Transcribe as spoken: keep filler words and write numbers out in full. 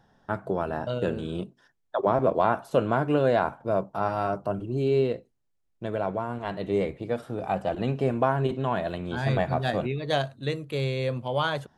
น่ากลัวแล้วเเดี๋ยวนี้ออแต่ว่าแบบว่าส่วนมากเลยอ่ะแบบอ่าตอนที่พี่ในเวลาว่างงานอดิเรกพี่ก็คืออาจจะเล่นเกมบ้างนิดหน่อยอะไรอย่างงี้ใช่ใช่ไหมส่วนใหญ่ครับส่วนพี่ก็จะเล่นเกมเพราะว่า